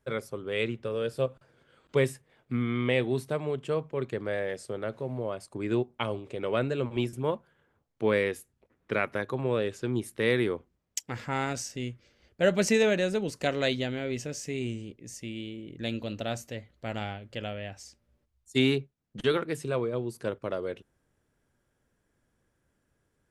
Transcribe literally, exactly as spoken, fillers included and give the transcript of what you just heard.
resolver y todo eso, pues me gusta mucho porque me suena como a Scooby-Doo, aunque no van de lo mismo, pues trata como de ese misterio. Ajá, sí. Pero pues sí deberías de buscarla y ya me avisas si, si la encontraste para que la veas. Sí, yo creo que sí la voy a buscar para verla.